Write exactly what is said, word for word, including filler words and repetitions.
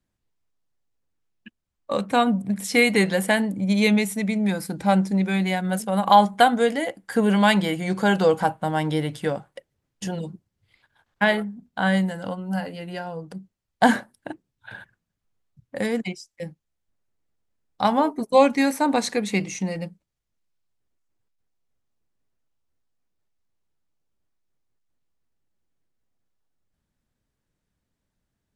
O tam şey dediler, sen yemesini bilmiyorsun. Tantuni böyle yenmez falan. Alttan böyle kıvırman gerekiyor. Yukarı doğru katlaman gerekiyor. Şunu. Her, aynen onun her yeri yağ oldu. Öyle işte. Ama bu zor diyorsan başka bir şey düşünelim.